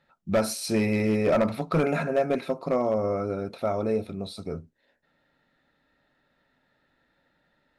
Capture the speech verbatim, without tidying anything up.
بس آه، انا بفكر ان احنا نعمل فقرة تفاعلية في النص كده.